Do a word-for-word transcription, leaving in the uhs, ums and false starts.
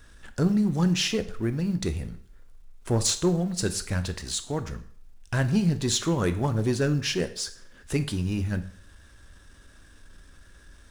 Only one ship remained to him, for storms had scattered his squadron, and he had destroyed one of his own ships, thinking he had